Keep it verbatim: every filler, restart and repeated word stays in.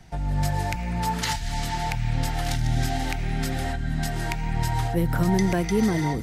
Willkommen bei GEMALOS.